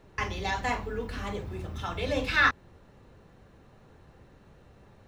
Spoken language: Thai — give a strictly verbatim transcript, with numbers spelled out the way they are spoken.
อันนี้แล้วแต่คุณลูกค้าเดี๋ยวคุยกับเขาได้เลยค่ะ